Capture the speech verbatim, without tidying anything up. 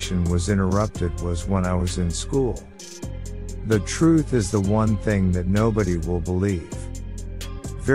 was interrupted was when I was in school. The truth is the one thing that nobody will believe.